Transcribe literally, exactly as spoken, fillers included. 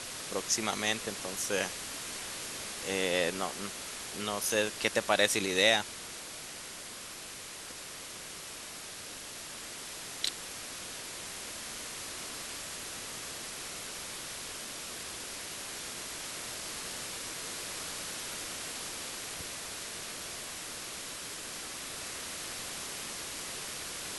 próximamente, entonces eh, no, no sé qué te parece la idea.